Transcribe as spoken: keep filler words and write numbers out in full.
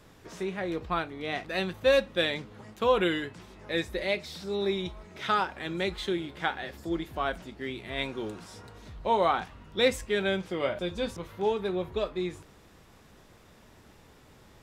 See how your plant reacts. And the third thing, toru, is to actually cut and make sure you cut at forty-five degree angles. Alright, let's get into it. So just before that, we've got these